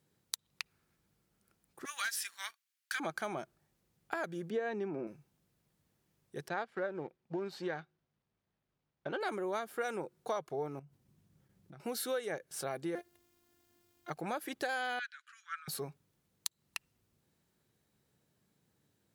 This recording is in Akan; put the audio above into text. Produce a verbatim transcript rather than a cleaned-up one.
Kuruwa si hɔ kamakama a biribiara nni mu. Yɛtaa frɛ no bonsua. Ɛno na mmerewa frɛ no kɔɔpoo no. N'ahosuo yɛ sradeɛ. Akoma fitaa da kuruwa no so.